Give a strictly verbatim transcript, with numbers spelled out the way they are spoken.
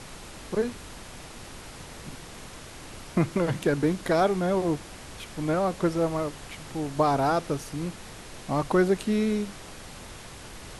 Oi? Que é bem caro, né? O, tipo, não é uma coisa uma- tipo barata assim. É uma coisa que